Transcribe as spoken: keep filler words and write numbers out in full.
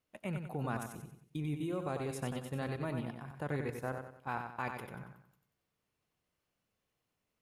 en Kumasi y vivió varios años en Alemania hasta regresar a Accra.